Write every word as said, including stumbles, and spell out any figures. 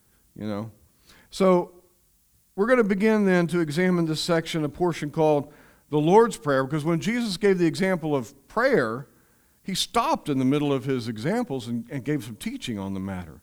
you know. So we're going to begin then to examine this section, a portion called the Lord's Prayer, because when Jesus gave the example of prayer, he stopped in the middle of his examples and, and gave some teaching on the matter.